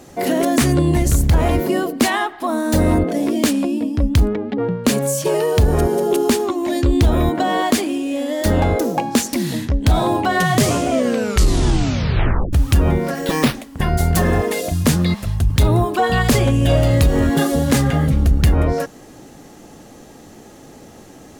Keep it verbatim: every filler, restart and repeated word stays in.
Cause in this life you've got one thing, it's you and nobody else, nobody else, nobody else.